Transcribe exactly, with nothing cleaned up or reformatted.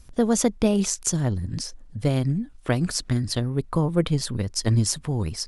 There was a dazed silence. Then Frank Spencer recovered his wits and his voice.